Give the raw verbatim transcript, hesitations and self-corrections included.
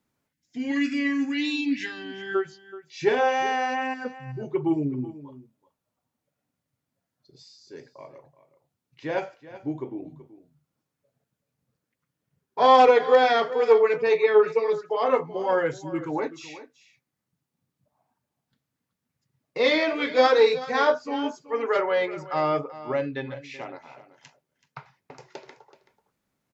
For the Rangers, Jeff Beukeboom. It's a sick auto. Jeff Beukeboom. Autograph for the Winnipeg, Arizona spot of Morris Lukowich. And we've got a capsules for the Red Wings of Brendan Shanahan.